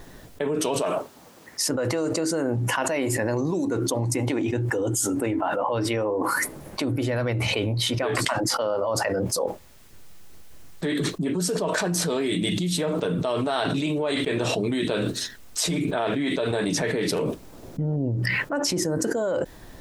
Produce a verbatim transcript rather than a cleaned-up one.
哎，不左转了。是的，就就是他在好像路的中间就有一个格子，对吧？然后就就必须在那边停，去要看车，然后才能走。对，你不是说看车而已，你必须要等到那另外一边的红绿灯、青啊绿灯呢，你才可以走。嗯，那其实呢，这个